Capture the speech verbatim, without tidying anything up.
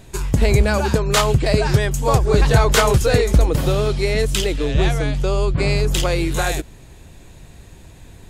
Hanging out with them long K, man, fuck what y'all gon' say. I'm a thug ass nigga with some thug ass ways. I